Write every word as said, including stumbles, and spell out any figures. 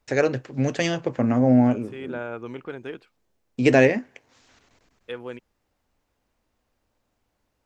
Sacaron despu- muchos años después, pues, ¿no? Como Sí, el- la dos mil cuarenta y ocho. ¿Y qué tal, eh? Es buenísima.